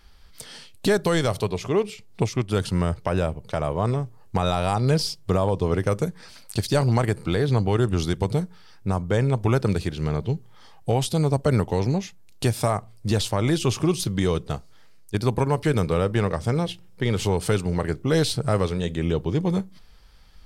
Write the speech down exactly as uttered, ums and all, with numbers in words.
Και το είδα αυτό το Scrooge. Το Scrooge έξι με παλιά καραβάνα. Μαλαγάνες, μπράβο, το βρήκατε. Και φτιάχνουν marketplace να μπορεί οποιοδήποτε να μπαίνει να πουλάει τα μεταχειρισμένα του, ώστε να τα παίρνει ο κόσμος και θα διασφαλίσει το Scrooge την ποιότητα. Γιατί το πρόβλημα ποιο ήταν τώρα? Πήγαινε ο καθένας, πήγαινε στο Facebook Marketplace, έβαζε μια αγγελία οπουδήποτε